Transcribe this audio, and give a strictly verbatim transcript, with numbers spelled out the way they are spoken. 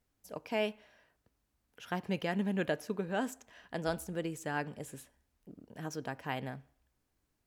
Okay, schreib mir gerne, wenn du dazu gehörst. Ansonsten würde ich sagen, ist es, hast du da keine